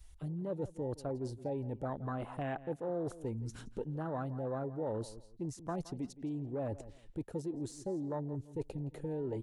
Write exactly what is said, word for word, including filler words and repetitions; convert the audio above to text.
I never thought I was vain about my hair of all things, but now I know I was, in spite of its being red, because it was so long and thick and curly.